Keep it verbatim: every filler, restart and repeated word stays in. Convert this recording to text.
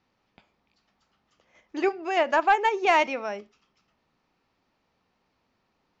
любэ давай наяривай